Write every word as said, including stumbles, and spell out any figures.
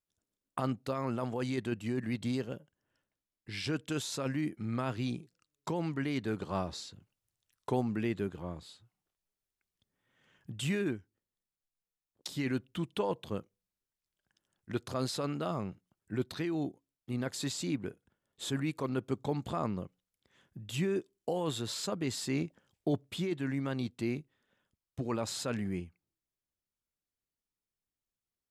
entend l'envoyé de Dieu lui dire « Je te salue Marie, comblée de grâce, comblée de grâce. » Dieu, qui est le tout autre, le transcendant, le très-haut, l'inaccessible, celui qu'on ne peut comprendre, Dieu ose s'abaisser aux pieds de l'humanité pour la saluer.